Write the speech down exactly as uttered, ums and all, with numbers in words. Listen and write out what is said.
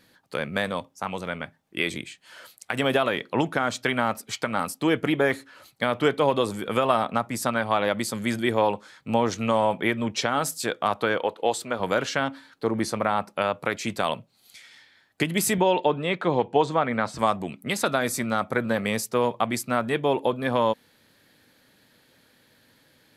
To je meno, samozrejme, Ježiš. A ideme ďalej. Lukáš trinásť štrnásť. Tu je príbeh, tu je toho dosť veľa napísaného, ale ja by som vyzdvihol možno jednu časť, a to je od ôsmeho verša, ktorú by som rád prečítal. Keď by si bol od niekoho pozvaný na svadbu, nesadaj si na predné miesto, aby snad nebol od neho